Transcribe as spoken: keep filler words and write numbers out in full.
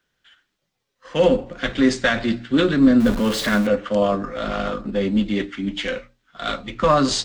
hope at least that it will remain the gold standard for uh, the immediate future, uh, because